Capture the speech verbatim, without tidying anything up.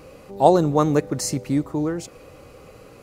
All-in-one liquid C P U coolers